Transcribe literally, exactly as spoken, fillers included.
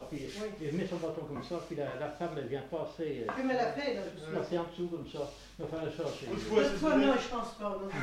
Puis, oui. Il met son bâton comme ça, puis la, la femme elle vient passer. Comme elle a fait là. Là, c'est en dessous comme ça. Il va faire le chercher. Toi, non, je pense pas. Non.